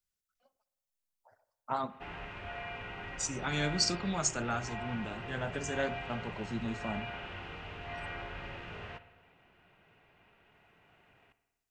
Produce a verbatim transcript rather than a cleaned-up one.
Ah, sí, a mí me gustó como hasta la segunda. Ya la tercera tampoco fui muy fan.